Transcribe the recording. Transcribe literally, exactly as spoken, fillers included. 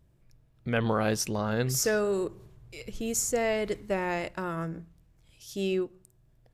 memorized lines. So he said that um, he